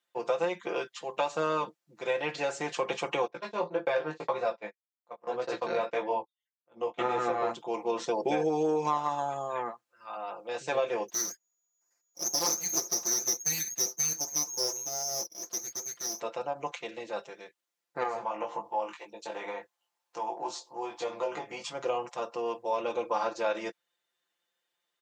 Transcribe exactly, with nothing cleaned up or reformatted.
होता था एक छोटा-सा ग्रेनेड जैसे छोटे-छोटे होते हैं ना जो अपने पैर में चिपक जाते हैं, कपड़ों में अच्छा, चिपक अच्छा। जाते हैं वो हाँ, नोकीले से हाँ, कुछ हाँ। गोल-गोल से होते हैं। ओह हो, हो! हाँ, हाँ, हाँ, हाँ। हाँ, वैसे वाले होते हैं। बड़ा अजीब लगता था जब भी जब भी मतलब मान लो कभी-कभी क्या होता था ना हम लोग खेलने जाते थे, जैसे हाँ। मान लो फुटबॉल खेलने चले गए, तो उस वो जंगल के बीच में ग्राउंड था तो बॉल अगर बाहर जा रही है